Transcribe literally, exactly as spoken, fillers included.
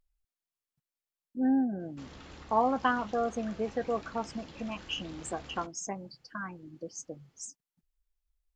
Hmm. All about those invisible cosmic connections that transcend time and distance.